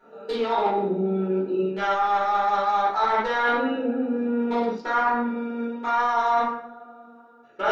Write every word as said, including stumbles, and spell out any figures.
إلى أجل مسمى